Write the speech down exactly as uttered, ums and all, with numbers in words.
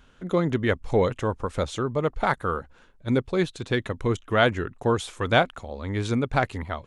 going to be a poet or professor, but a packer, and the place to take a postgraduate course for that calling is in the packing house.